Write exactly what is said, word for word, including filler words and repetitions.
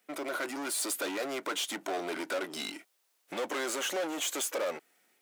находилась в состоянии почти полной летаргии. Но произошло нечто странное.